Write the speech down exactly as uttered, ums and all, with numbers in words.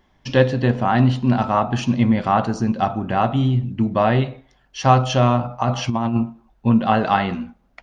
Städte der Vereinigten Arabischen Emirate sind Abu Dhabi, Dubai, Schardscha, Adschman und Al Ain.